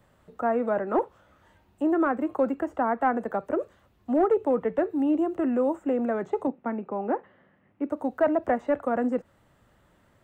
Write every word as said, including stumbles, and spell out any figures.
குக்காய் வரணும். இந்த மாதிரி கொதிக்க ஸ்டார்ட் ஆனதுக்கப்புறம் மூடி போட்டுட்டு மீடியம் டு லோ ஃப்ளேமில் வச்சு குக் பண்ணிக்கோங்க. இப்போ குக்கரில் ப்ரெஷர் குறைஞ்சிரு